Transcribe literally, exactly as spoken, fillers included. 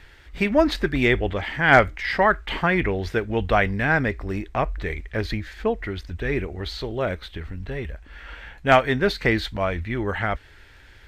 He wants to be able to have chart titles that will dynamically update as he filters the data or selects different data. Now, in this case, my viewer has